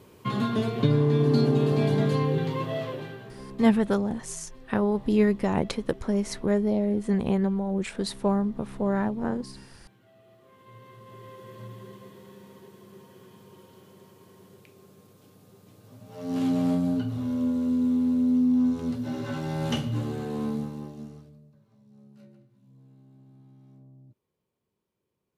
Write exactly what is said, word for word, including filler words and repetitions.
Nevertheless, I will be your guide to the place where there is an animal which was formed before I was.